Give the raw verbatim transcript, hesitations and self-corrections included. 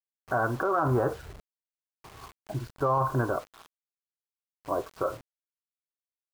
Um, go around the edge and just darken it up, like so.